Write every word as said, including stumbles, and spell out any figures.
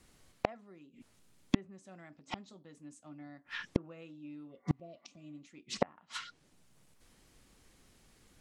every business owner and potential business owner the way you vet, train, and treat your staff.